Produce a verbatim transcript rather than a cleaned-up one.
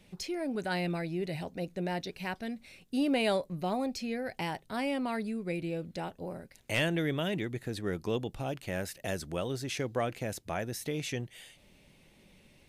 Volunteering with I M R U to help make the magic happen? Email volunteer at I M R U radio dot org. And a reminder, because we're a global podcast as well as a show broadcast by the station,